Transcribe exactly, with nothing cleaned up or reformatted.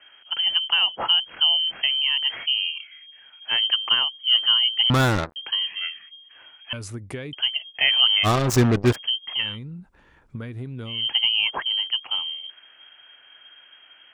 Man. As the gate as in the distance made him known.